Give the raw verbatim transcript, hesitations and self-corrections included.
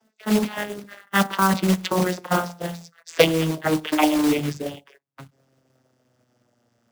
Comparing our party tours past us, singing and playing music.